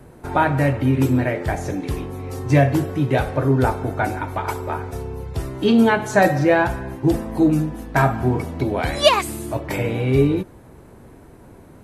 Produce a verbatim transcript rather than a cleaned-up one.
pada diri mereka sendiri. Jadi tidak perlu lakukan apa-apa. Ingat saja hukum tabur tuai. Yes! Oke. Okay?